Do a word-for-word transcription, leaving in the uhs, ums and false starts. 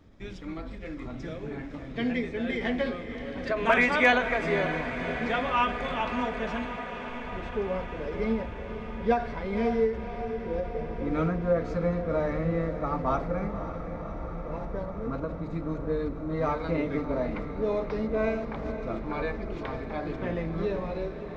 डंडी डंडी हैंडल। अच्छा, मरीज की हालत कैसी है? जब आपको आपने ऑपरेशन इसको वहाँ कराई गई है या खाई है ये? इन्होंने जो एक्सरे कराए हैं ये कहाँ बाहर कराए? मतलब किसी दूसरे में आके यहीं पे कराए हैं? ये और कहीं का है? हमारे पहले ये हमारे